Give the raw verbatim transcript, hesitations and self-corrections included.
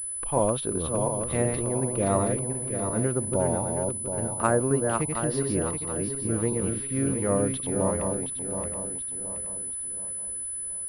paused at the hall, panting in the galley under the ball, and idly kicked his heels, moving a few yards along.